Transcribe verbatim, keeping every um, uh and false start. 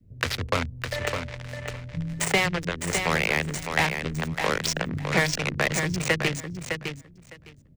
Sam was up this morning and asking him for some parenting advice. He said these